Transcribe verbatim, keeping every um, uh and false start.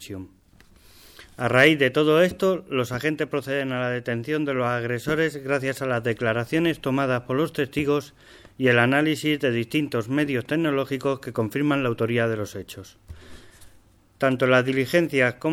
A raíz de todo esto, los agentes proceden a la detención de los agresores gracias a las declaraciones tomadas por los testigos y el análisis de distintos medios tecnológicos que confirman la autoría de los hechos. Tanto las diligencias como